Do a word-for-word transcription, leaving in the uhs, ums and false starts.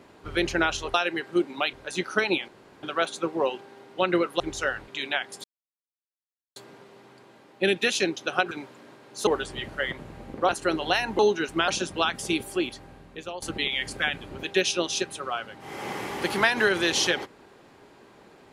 of international Vladimir Putin might, as Ukrainian and the rest of the world, wonder what concern to do next. In addition to the hundred soldiers of Ukraine, Russia and the land soldiers' Russia's Black Sea Fleet is also being expanded, with additional ships arriving. The commander of this ship